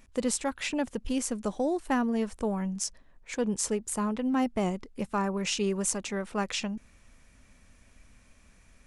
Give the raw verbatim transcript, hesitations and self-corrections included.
The destruction of the peace of the whole family of Thorns. Shouldn't sleep sound in my bed if I were she, was such a reflection.